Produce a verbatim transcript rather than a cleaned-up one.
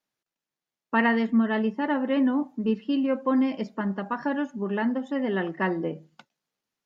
Para desmoralizar a Breno, Virgilio pone espantapájaros burlándose del alcalde.